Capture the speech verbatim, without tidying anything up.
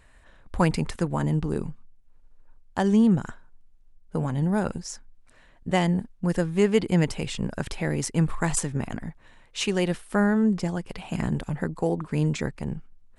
pointing to the one in blue. Alima, the one in rose. Then, with a vivid imitation of Terry's impressive manner, she laid a firm, delicate hand on her gold-green jerkin.